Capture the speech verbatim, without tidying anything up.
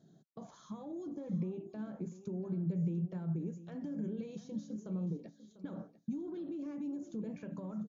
of how the data is stored in the database and the relationships among data. Now, you will be having a student record